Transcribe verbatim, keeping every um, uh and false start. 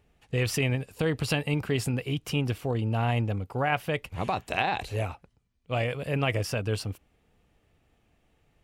They have seen a thirty percent increase in the eighteen to forty-nine demographic. How about that? Yeah. Like, and like I said, there's some